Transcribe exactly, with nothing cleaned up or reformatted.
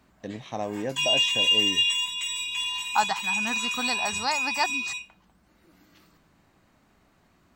الحلويات بقى الشرقيه. اه ده احنا هنرضي كل الاذواق بجد.